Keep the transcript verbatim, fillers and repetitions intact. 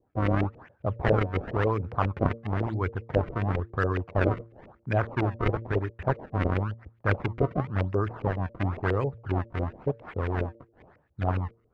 a part of the flow and contact me with a custom or query type. Next is dedicated text name. That's a different number, seven two zero, three three six, so nine